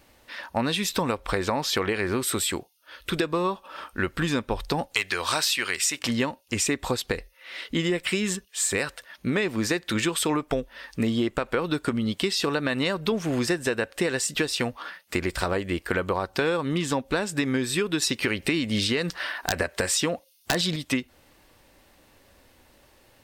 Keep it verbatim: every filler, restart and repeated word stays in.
en ajustant leur présence sur les réseaux sociaux. Tout d'abord, le plus important est de rassurer ses clients et ses prospects. Il y a crise, certes, mais vous êtes toujours sur le pont. N'ayez pas peur de communiquer sur la manière dont vous vous êtes adapté à la situation. Télétravail des collaborateurs, mise en place des mesures de sécurité et d'hygiène, adaptation, agilité.